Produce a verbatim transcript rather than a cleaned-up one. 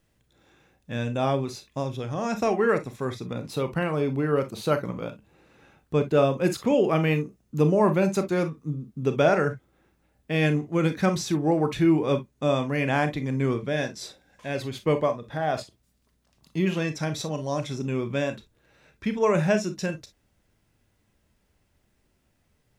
And I was, I was like, huh, I thought we were at the first event. So apparently we were at the second event. But um, it's cool. I mean, the more events up there, the better. And when it comes to World War Two uh, uh, reenacting and new events, as we spoke about in the past, usually anytime someone launches a new event, people are hesitant